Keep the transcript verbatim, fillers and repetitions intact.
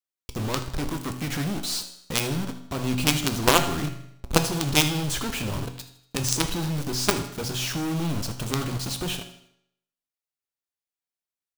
the marked paper for future use, and, on the occasion of the robbery, penciled a daily inscription on it, and slipped it into the safe as a sure means of diverting suspicion.